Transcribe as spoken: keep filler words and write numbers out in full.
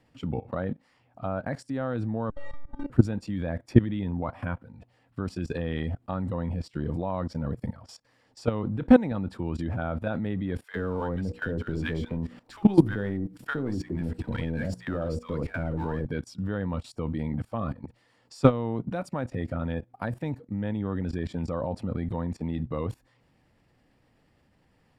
right? Uh, X D R is more present to you the activity and what happened versus a ongoing history of logs and everything else. So depending on the tools you have, that may be a fair or a mischaracterization. Tools vary fairly significantly, and X D R is still a category that's very much still being defined. So that's my take on it. I think many organizations are ultimately going to need both.